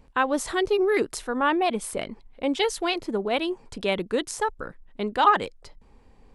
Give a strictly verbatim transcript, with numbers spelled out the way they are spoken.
I was hunting roots for my medicine and just went to the wedding to get a good supper and got it.